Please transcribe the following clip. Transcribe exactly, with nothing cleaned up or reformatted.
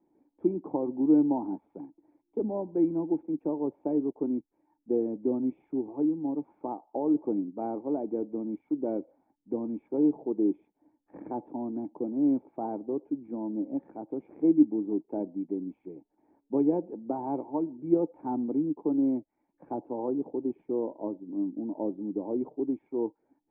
تو این کارگروه ما هستن که ما به اینا گفتیم که آقا سعی بکنید دانشجوهای ما رو فعال کنیم. به هر حال اگر دانشجو در دانشگاه خودش خطا نکنه، فردا تو جامعه خطاش خیلی بزرگتر دیده میشه. باید به هر حال بیا تمرین کنه، خطاهای خودش رو، آزم... اون آزموده های خودش رو